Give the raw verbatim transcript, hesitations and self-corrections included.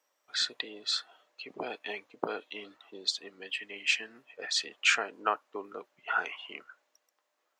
Mercedes capered and capered in his imagination as he tried not to look behind him.